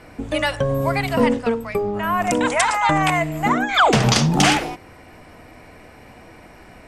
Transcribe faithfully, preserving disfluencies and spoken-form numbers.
You know, we're gonna go ahead and go to break. Not again! No!